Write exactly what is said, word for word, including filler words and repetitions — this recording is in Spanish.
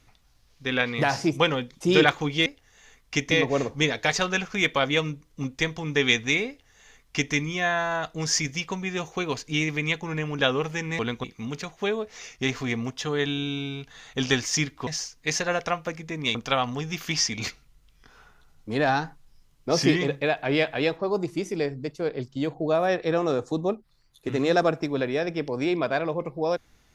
De la N E S. Ya, sí, bueno, sí. Yo la jugué. Que te... sí, me acuerdo. Mira, ¿cachai dónde lo jugué? Pues había un, un tiempo un D V D que tenía un C D con videojuegos y venía con un emulador de N E S. Muchos juegos y ahí jugué mucho el, el del circo. Es, esa era la trampa que tenía. Entraba muy difícil. Mira, no, sí, sí era, era, había, había juegos difíciles. De hecho, el que yo jugaba era uno de fútbol que tenía la particularidad de que podía matar a los otros jugadores.